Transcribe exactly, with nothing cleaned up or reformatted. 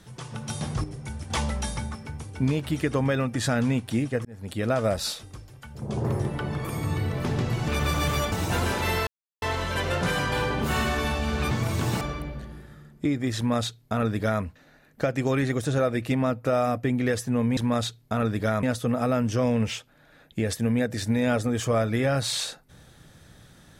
Νίκη και το μέλλον της ανήκει για την Εθνική Ελλάδας. Οι ειδήσεις μας αναλυτικά. Κατηγορίζει είκοσι τέσσερα δικήματα απήγγειλε η αστυνομία μας αναλυτικά στον Άλαν Τζόουνς. Η αστυνομία της Νέας Νότιας Ουαλίας